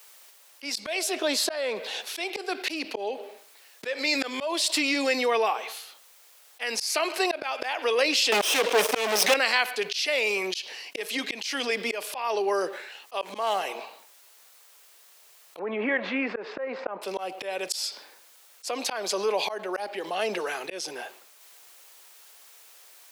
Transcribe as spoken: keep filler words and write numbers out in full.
He's basically saying, think of the people that mean the most to you in your life. And something about that relationship with them is going to have to change if you can truly be a follower of mine. When you hear Jesus say something like that, it's sometimes a little hard to wrap your mind around, isn't it?